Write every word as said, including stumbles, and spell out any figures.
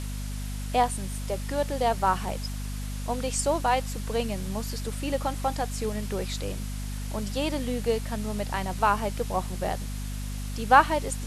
Erstens, der Gürtel der Wahrheit. Um dich so weit zu bringen, musstest du viele Konfrontationen durchstehen. Und jede Lüge kann nur mit einer Wahrheit gebrochen werden. Die Wahrheit ist